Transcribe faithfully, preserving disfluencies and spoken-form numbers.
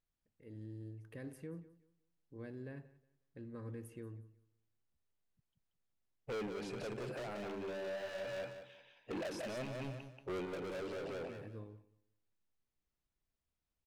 الكالسيوم ولا المغنيسيوم؟ حلو، بس انت بتسأل عن ال- الأسنان ولا العظام؟ العظام.